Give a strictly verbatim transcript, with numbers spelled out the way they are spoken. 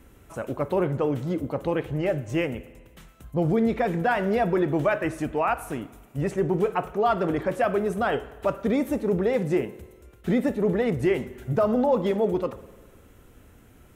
у которых долги, у которых нет денег. Но вы никогда не были бы в этой ситуации, если бы вы откладывали хотя бы, не знаю, по тридцать рублей в день. тридцать рублей в день. Да многие могут от...